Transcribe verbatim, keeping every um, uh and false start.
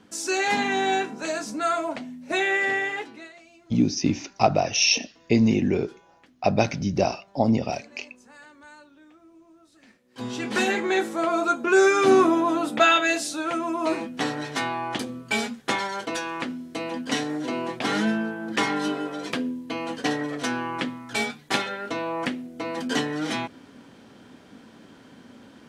Youssef Habash est né le à Bagdida en Irak. She begged me for the blues, Bobby Sue.